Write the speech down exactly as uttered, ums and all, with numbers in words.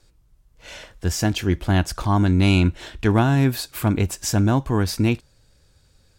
The century plant's common name derives from its semelporous nature.